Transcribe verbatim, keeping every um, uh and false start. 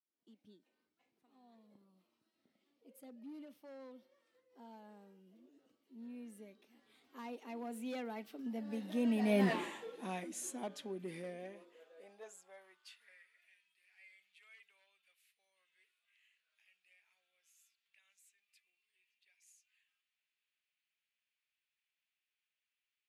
E P. Oh, it's a beautiful um, music. I, I was here right from the beginning, and I sat with her in this very chair, and I enjoyed all the four of it, and uh, I was dancing to it just.